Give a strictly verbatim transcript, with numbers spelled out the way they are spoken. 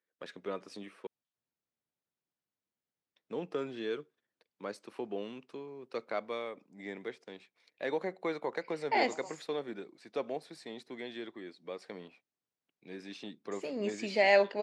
Mas campeonato assim de fora. Não tanto dinheiro, mas se tu for bom, tu, tu acaba ganhando bastante. É igual qualquer coisa, qualquer coisa na vida, é, qualquer profissão na vida. Se tu é bom o suficiente, tu ganha dinheiro com isso, basicamente. Não existe... Prof... Sim, não existe... se já é o que